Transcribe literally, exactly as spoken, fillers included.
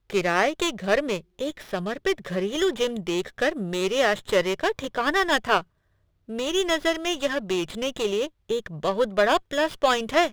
किराए के घर में एक समर्पित घरेलू जिम देखकर मेरे आश्चर्य का ठिकाना न था। मेरी नज़र में यह बेचने के लिए एक बहुत बड़ा प्लस पॉइंट है।